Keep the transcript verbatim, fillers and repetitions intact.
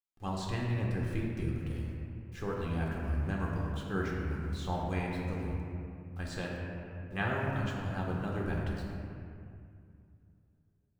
While standing at their feet the other day, shortly after my memorable excursion with the salt waves of the lake, I said, "Now I shall have another baptism."